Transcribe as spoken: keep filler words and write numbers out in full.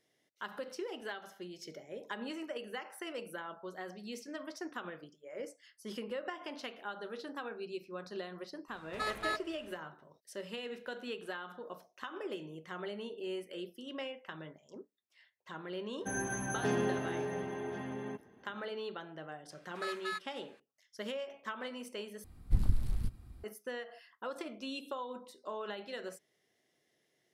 I've got two examples for you today. I'm using the exact same examples as we used in the written Tamil videos. So you can go back and check out the written Tamil video if you want to learn written Tamil. Let's go to the example. So here we've got the example of Tamilini. Tamilini is a female Tamil name. Tamilini Vandaval. Tamilini Vandaval. So Tamilini came. So here Tamilini stays the, it's the, I would say default, or like, you know, the